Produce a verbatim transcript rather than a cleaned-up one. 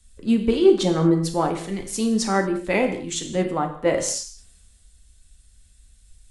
You be a gentleman's wife, and it seems hardly fair that you should live like this."